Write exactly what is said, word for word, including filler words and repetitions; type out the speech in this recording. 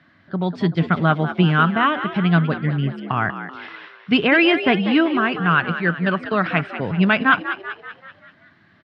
to different levels beyond that, depending on what your needs are. The areas that you might not, if you're middle school or high school, you might not